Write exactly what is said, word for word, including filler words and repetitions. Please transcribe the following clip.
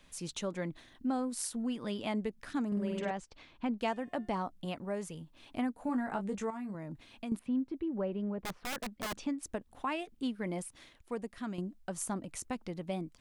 Rosie's children, most sweetly and becomingly dressed, had gathered about Aunt Rosie in a corner of the drawing room and seemed to be waiting with a sort of intense but quiet eagerness for the coming of some expected event.